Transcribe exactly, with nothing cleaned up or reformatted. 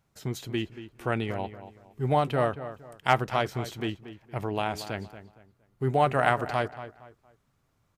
to be perennial. We want our advertisements to be everlasting. We want our advertisements